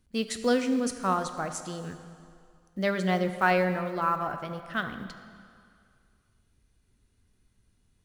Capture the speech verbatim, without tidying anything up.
The explosion was caused by steam. There was neither fire nor lava of any kind.